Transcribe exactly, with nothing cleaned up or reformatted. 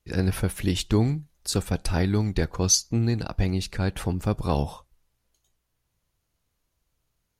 Eine Verpflichtung zur Verteilung der Kosten in Abhängigkeit vom Verbrauch.